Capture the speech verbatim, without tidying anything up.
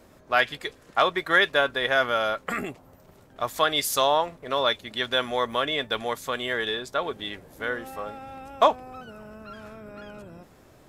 Like you could, I would be great that they have a a funny song. You know, like you give them more money, and the more funnier it is. That would be very fun. Oh.